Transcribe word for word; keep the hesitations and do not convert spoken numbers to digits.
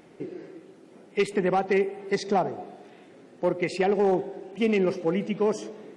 Este debate es clave, porque si algo tienen los políticos